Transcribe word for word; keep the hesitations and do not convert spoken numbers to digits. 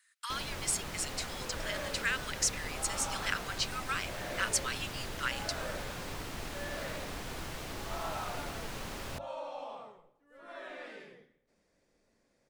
All you're missing is a tool to plan the travel experiences you'll have once you arrive. That's why you need Viator.